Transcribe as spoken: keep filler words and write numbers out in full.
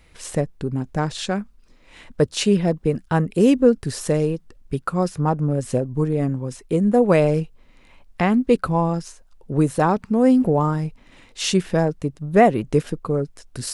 said to Natasha, but she had been unable to say it because Mademoiselle Bourienne was in the way, and because, without knowing why, she felt it very difficult to